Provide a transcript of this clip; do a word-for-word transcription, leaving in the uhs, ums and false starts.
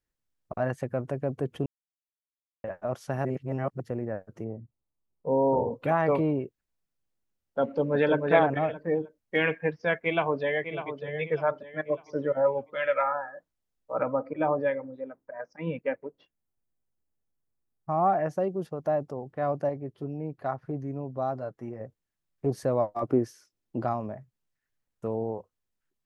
और ऐसे करते करते चुन और शहर एक मिनट में चली जाती है। ओ तो क्या तब है तो कि तब तो मुझे तो लगता क्या है है ना। पेड़ फिर पेड़ फिर से अकेला हो जाएगा, क्योंकि चुन्नी के साथ इतने वक्त से जो है वो पेड़ रहा है, और अब अकेला हो जाएगा। मुझे लगता है ऐसा ही है क्या कुछ। हाँ, ऐसा ही कुछ होता है। तो क्या होता है कि चुन्नी काफी दिनों बाद आती है फिर से वापिस गांव में। तो